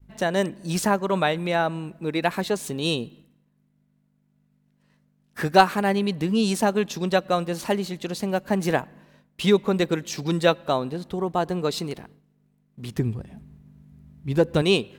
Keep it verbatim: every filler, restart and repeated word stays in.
자는 이삭으로 말미암으리라 하셨으니 그가 하나님이 능히 이삭을 죽은 자 가운데서 살리실 줄을 생각한지라 비유컨대 그를 죽은 자 가운데서 도로 받은 것이니라. 믿은 거예요. 믿었더니